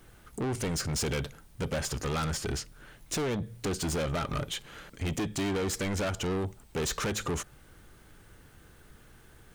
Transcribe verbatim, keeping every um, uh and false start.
All things considered, the best of the Lannisters. Tyrion does deserve that much. He did do those things after all, but it's critical